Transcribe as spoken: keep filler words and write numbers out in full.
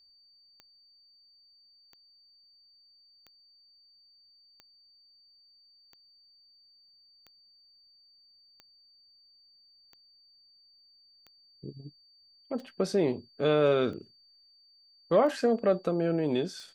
Mas, tipo assim, é, eu acho que esse é uma parada tá meio no início.